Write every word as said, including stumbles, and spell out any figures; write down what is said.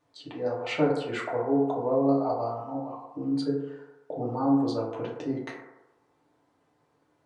kiri ahashakishwa ahubwo baba abantu bahunze ku mpamvu za politiki